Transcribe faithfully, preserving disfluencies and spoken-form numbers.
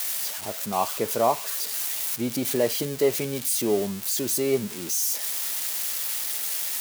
Sie hat nachgefragt, wie die Flächendefinition zu sehen ist.